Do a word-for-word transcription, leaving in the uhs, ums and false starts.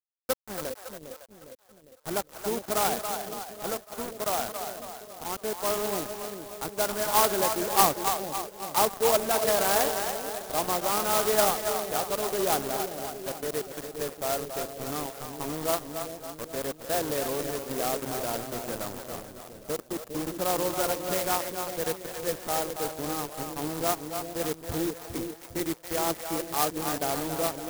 हलक सूख रहा है, हलक सूख रहा है, आंखें पड़ रही हैं, अंदर में आग लगी, आग। अब वो अल्लाह कह रहा है रमजान आ गया, क्या करोगे या अल्लाह? तो तेरे पिछले साल के गुनाह उठाऊंगा और तेरे पहले रोजे की आग में डाल के जलाऊंगा। फिर तू दूसरा रोजा रखेगा, तेरे पिछले साल के गुनाह उठाऊंगा, तेरे भूख की तेरी प्यास की आग में डालूंगा,